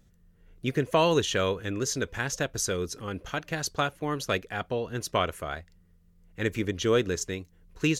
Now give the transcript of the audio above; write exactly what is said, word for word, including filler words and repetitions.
You can follow the show and listen to past episodes on podcast platforms like Apple and Spotify. And if you've enjoyed listening, please